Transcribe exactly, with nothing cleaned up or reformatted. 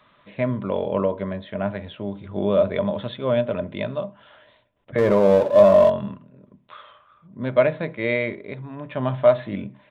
ejemplo o lo que mencionas de Jesús y Judas, digamos, o sea, sí, obviamente lo entiendo, pero um, me parece que es mucho más fácil